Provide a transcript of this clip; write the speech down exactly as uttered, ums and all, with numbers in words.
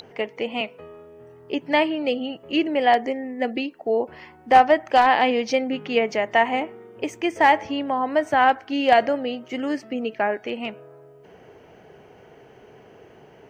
करते हैं। इतना ही नहीं, ईद मिलादुन नबी को दावत का आयोजन भी किया जाता है। इसके साथ ही मोहम्मद साहब की यादों में जुलूस भी निकालते हैं।